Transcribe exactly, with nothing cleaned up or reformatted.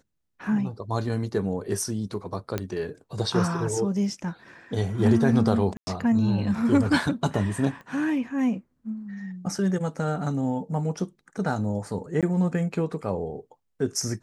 はい。なんか周りを見ても エスイー とかばっかりで、私はそああ、それを、うでした。えーうーやりたいのだろん、確うか、うかに。ん、っていうのがあったんですね。はいはい。うまあ、ん。それでまた、あの、まあ、もうちょっと、ただ、あの、そう、英語の勉強とかをえ続